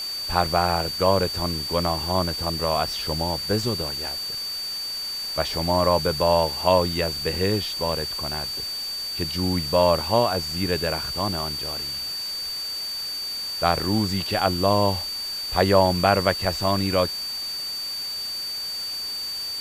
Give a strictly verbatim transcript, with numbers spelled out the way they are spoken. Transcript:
پروردگارتان گناهانتان را از شما بزداید و شما را به باغ‌هایی از بهشت وارد کند که جویبارها از زیر درختان آن جاری است. در روزی که الله پیامبر و کسانی را